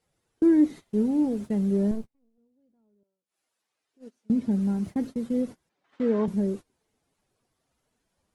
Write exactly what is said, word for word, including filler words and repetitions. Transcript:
就是食物感觉就形成嘛，它其实是有很